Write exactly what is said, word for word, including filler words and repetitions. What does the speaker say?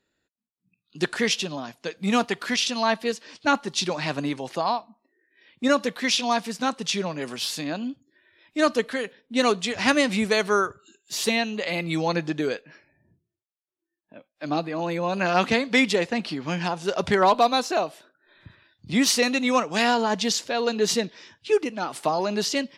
The Christian life. The, you know what the Christian life is? Not that you don't have an evil thought. You know what the Christian life is? Not that you don't ever sin. You know what the you know how many of you have ever sinned and you wanted to do it? Am I the only one? Okay, B J, thank you. I was up here all by myself. You sinned and you wanted, well, I just fell into sin. You did not fall into sin.